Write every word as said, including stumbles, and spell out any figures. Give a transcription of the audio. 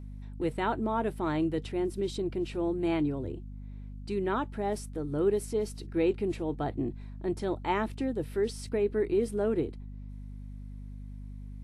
without modifying the transmission control manually. Do not press the Load Assist grade control button until after the first scraper is loaded.